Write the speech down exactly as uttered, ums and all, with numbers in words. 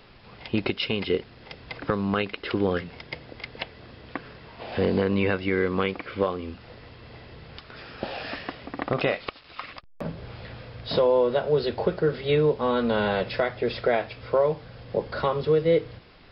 you could change it from mic to line. And then you have your mic volume. Okay. So that was a quick review on uh, Traktor Scratch Pro, what comes with it.